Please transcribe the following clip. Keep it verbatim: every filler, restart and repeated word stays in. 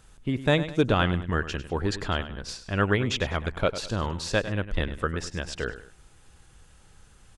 He thanked the diamond merchant for his kindness and arranged to have the cut stone set in a pin for Miss Nestor.